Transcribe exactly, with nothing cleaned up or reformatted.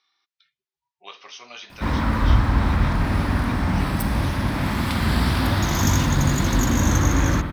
Les persones interessades.